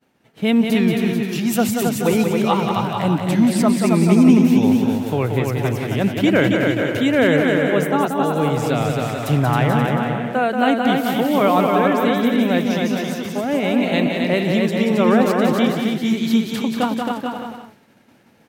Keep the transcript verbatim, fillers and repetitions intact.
Him to Jesus to wake up and do something meaningful for his country. And Peter, Peter was not always a denier. The night before, on Thursday evening, like Jesus was praying and, and he was being arrested, he, he, he took up